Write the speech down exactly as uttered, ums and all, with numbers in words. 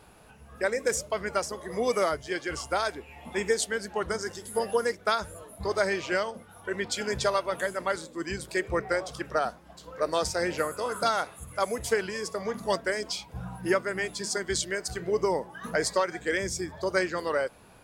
que além dessa pavimentação que muda a dia a dia da cidade, tem investimentos importantes aqui que vão conectar toda a região, permitindo a gente alavancar ainda mais o turismo, que é importante aqui para a nossa região. Então, está tá muito feliz, está muito contente e, obviamente, são investimentos que mudam a história de Querência e toda a região noroeste.